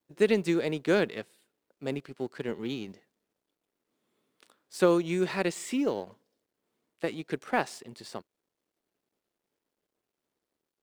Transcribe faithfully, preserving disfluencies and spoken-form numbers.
it didn't do any good if many people couldn't read. So you had a seal that you could press into something.